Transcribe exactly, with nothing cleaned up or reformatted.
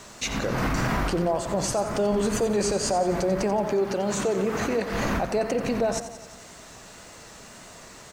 que nós constatamos e foi necessário então interromper o trânsito ali, porque até a trepidação